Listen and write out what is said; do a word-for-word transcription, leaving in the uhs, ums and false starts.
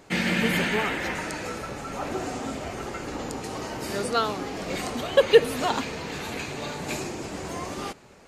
Я знала. Я знала.